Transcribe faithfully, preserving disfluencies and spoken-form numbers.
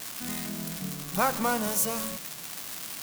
Pack mal nazad,